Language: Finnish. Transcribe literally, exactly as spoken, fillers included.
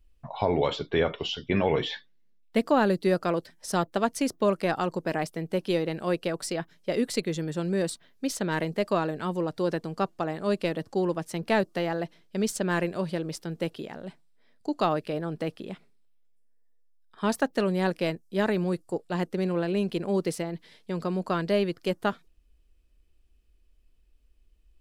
haluaisi, että jatkossakin olisi. Tekoälytyökalut saattavat siis polkea alkuperäisten tekijöiden oikeuksia, ja yksi kysymys on myös, missä määrin tekoälyn avulla tuotetun kappaleen oikeudet kuuluvat sen käyttäjälle ja missä määrin ohjelmiston tekijälle. Kuka oikein on tekijä? Haastattelun jälkeen Jari Muikku lähetti minulle linkin uutiseen, jonka mukaan David Guetta